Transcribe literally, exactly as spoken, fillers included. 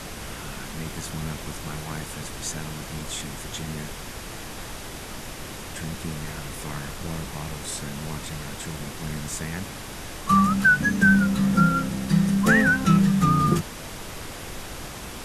I made this one up with my wife as we sat on the beach in Virginia, drinking out of our water bottles and watching our children play in the sand.